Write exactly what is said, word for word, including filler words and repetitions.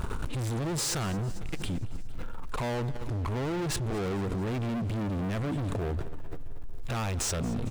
His little son, Icky, called the glorious boy with radiant beauty never equaled, died suddenly.